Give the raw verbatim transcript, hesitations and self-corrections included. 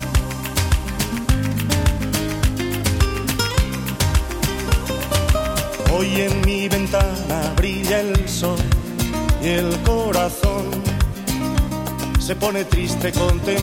Hoy en mi ventana brilla el sol y el corazón se pone triste contemplando